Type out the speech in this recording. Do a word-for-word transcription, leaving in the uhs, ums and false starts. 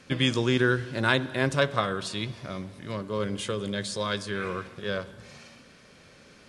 To be the leader in anti-piracy. Um, you want to go ahead and show the next slides here, or yeah.